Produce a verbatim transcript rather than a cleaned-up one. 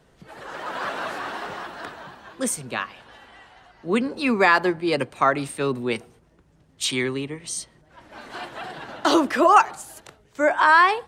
Listen, guy, wouldn't you rather be at a party filled with cheerleaders? Of course, for I